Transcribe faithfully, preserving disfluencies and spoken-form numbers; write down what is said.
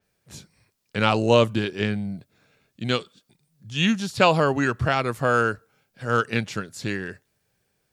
and I loved it. And, you know, you just tell her we were proud of her, her entrance here.